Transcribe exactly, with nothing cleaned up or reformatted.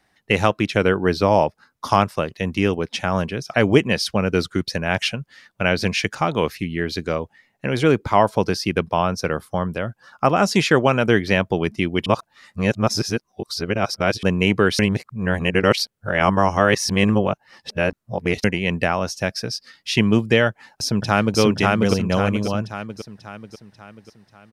They help each other resolve conflict and deal with challenges. I witnessed one of those groups in action when I was in Chicago a few years ago, and it was really powerful to see the bonds that are formed there. I'll lastly share one other example with you, which the neighbors in Dallas, Texas. She moved there some time ago, didn't really know anyone.